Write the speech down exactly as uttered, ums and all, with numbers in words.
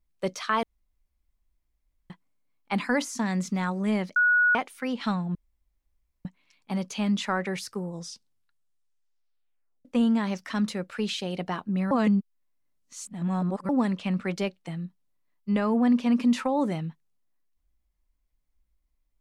the title, and her sons now live in a debt-free home and attend charter schools. The thing I have come to appreciate about miracles, no one can predict them. No one can control them.